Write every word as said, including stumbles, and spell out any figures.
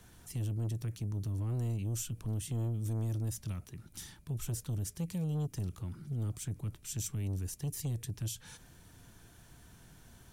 że będzie taki budowany, już ponosiły wymierne straty poprzez turystykę, ale nie tylko. Na przykład przyszłe inwestycje, czy też